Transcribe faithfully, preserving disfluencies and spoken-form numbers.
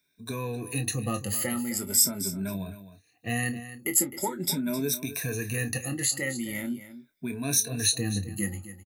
go into about the families of the sons of Noah. And it's important to know this because, again, to understand the end, we must understand the beginning.